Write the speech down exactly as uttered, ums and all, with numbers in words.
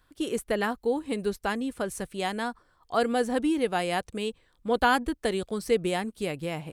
کی اصطلاح کو ہندوستانی فلسفیانہ اور مذہبی روایات میں متعدد طریقوں سے بیان کیا گیا ہے۔